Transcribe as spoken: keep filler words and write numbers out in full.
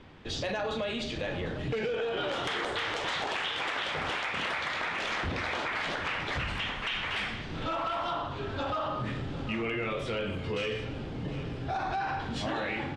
And that was my Easter that year. You want to go outside and play? All right.